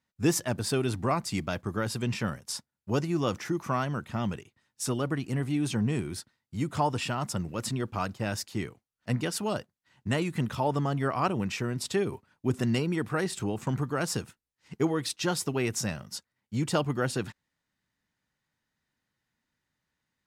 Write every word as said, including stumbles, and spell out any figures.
This episode is brought to you by Progressive Insurance. Whether you love true crime or comedy, celebrity interviews or news, you call the shots on what's in your podcast queue. And guess what? Now you can call them on your auto insurance too with the Name Your Price tool from Progressive. It works just the way it sounds. You tell Progressive.